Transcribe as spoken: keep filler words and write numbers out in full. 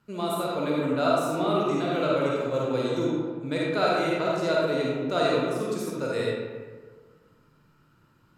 ಮಾಸ ಕೊನೆಗೊಂಡ ಸುಮಾರು ದಿನಗಳ ಬಳಿಕ ಬರುವ ಇದು ಮೆಕ್ಕಾಗೆ ಹಜ್ ಯಾತ್ರೆಯ ಮುಕ್ತಾಯವನ್ನು ಸೂಚಿಸುತ್ತದೆ.